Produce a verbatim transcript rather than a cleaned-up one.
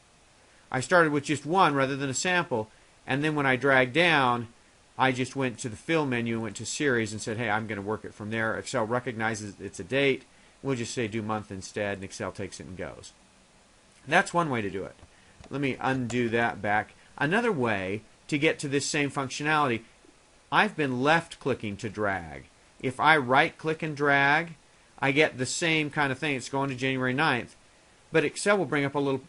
I started with just one rather than a sample, and then when I dragged down, I just went to the fill menu and went to series and said, hey, I'm going to work it from there. Excel recognizes it's a date. We'll just say do month instead, and Excel takes it and goes. That's one way to do it. Let me undo that back. Another way to get to this same functionality, I've been left-clicking to drag. If I right-click and drag, I get the same kind of thing. It's going to January ninth. But Excel will bring up a little